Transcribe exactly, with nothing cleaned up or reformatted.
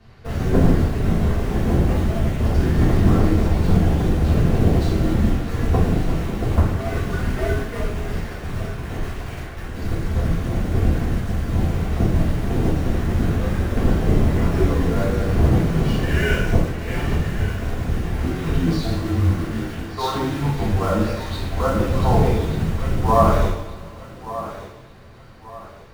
Right.